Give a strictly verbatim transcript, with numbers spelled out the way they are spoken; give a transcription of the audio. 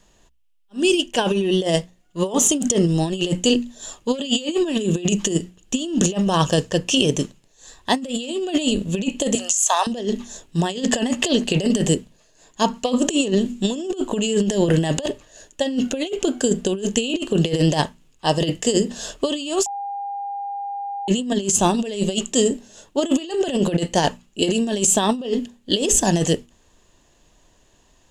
அமெரிக்காவில் உள்ள வாஷிங்டன் மாநிலத்தில் ஒரு எரிமலை வெடித்து தீம்பிழம்பாக கக்கியது. அந்த எரிமலை வெடித்ததின் சாம்பல் மைல் கணக்கில் கிடந்தது. அப்பகுதியில் முன்பு குடியிருந்த ஒரு நபர் தன் பிழைப்புக்கு தொழில் தேடி கொண்டிருந்தார். அவருக்கு ஒரு யோசனை. எரிமலை சாம்பலை வைத்து ஒரு விளம்பரம் கொடுத்தார். எரிமலை சாம்பல் லேசானது.